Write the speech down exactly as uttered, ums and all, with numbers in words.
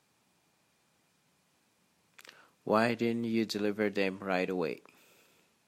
Why didn't you deliver them right away?